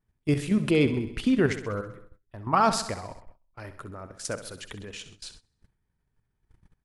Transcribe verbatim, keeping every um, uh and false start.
If you gave me Petersburg and Moscow, I could not accept such conditions.